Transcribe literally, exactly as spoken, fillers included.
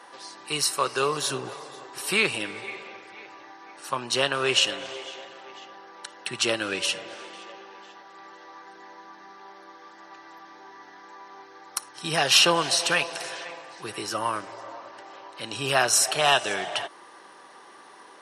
is for those who fear Him from generation to generation. He has shown strength with His arm, and He has scattered